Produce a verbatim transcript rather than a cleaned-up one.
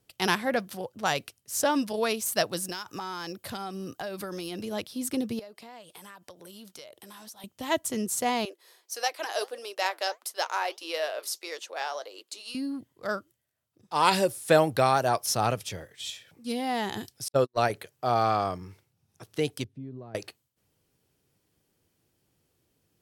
and I heard a vo- like some voice that was not mine come over me and be like, he's going to be okay. And I believed it. And I was like, that's insane. So that kind of opened me back up to the idea of spirituality. Do you, or? I have found God outside of church. Yeah. So like, um, I think if you like,